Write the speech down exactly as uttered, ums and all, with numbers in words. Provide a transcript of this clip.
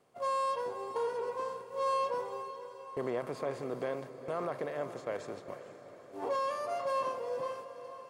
Hear me emphasizing the bend? Now I'm not going to emphasize this much.